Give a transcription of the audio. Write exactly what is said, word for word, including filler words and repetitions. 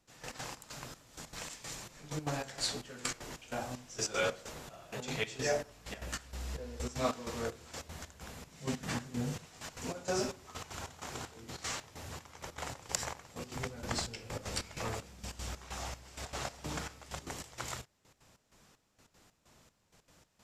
We might have to switch our down. Is it uh, education? Yeah. Yeah. Yeah. It does not look right. What, what does it?